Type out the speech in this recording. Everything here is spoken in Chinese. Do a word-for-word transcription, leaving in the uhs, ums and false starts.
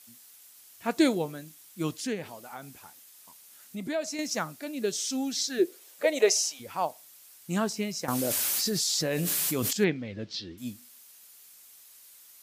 他对我们有最好的安排。你不要先想跟你的舒适、跟你的喜好，你要先想的是神有最美的旨意。